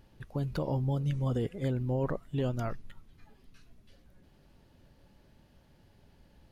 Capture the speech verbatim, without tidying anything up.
El cuento homónimo de Elmore Leonard.